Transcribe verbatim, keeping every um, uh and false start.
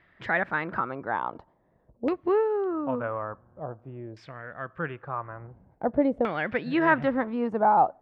try to find common ground. Woo woo! Although our, our views are, are pretty common. Are pretty similar, but you have different views about